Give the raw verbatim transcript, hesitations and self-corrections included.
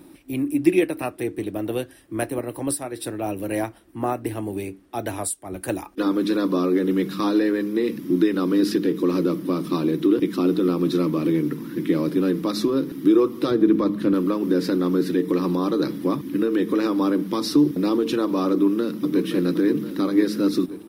ඉන් ඉදිරියට තත්ත්වය පිළිබඳව මැතිවරණ කොමසාරිස් ජෙනරාල්වරයා මාධ්‍ය හමුවේ අදහස් පළ කළා. නාමජනා බාර ගැනීමේ කාලය වෙන්නේ උදේ නවය සිට එකොළහ දක්වා කාලය තුල. මේ කාලය තුල නාමජනා බාර ගැනීම හැකියාව තියෙනවා. ඉන්පසුව විරෝධතා ඉදිරිපත් කරන බ්ලොග් දැසන් නවය සිට එකොළහ මාර දක්වා. එන මේ එකොළහ මාරෙන් පසු නාමජනා බාර දුන්න අපේක්ෂා නැතරින් තරගයේ සදසු